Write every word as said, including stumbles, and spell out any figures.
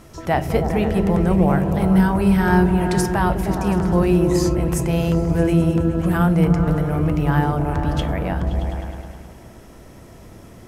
that fit three people no more. And now we have, you know, just about fifty employees and staying really grounded in the Normandy Isle, North Beach area.